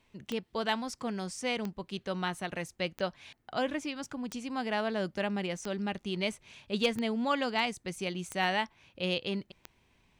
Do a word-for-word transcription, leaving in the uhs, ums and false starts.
que podamos conocer un poquito más al respecto. Hoy recibimos con muchísimo agrado a la doctora María Sol Martínez. Ella es neumóloga especializada eh, en